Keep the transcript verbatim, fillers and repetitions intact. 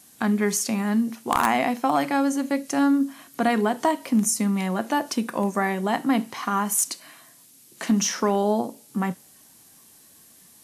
understand why I felt like I was a victim, but I let that consume me. I let that take over. I let my past control my